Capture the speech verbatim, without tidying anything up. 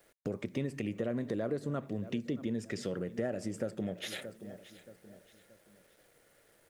porque tienes que literalmente le abres una puntita y tienes que sorbetear, así estás como...